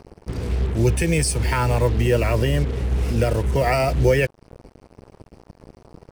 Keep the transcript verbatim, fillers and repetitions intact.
وتني سبحان ربي العظيم للركوع بويك